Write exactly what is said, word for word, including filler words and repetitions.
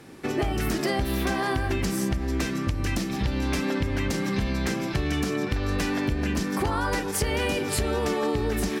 Makes the difference. Quality tools.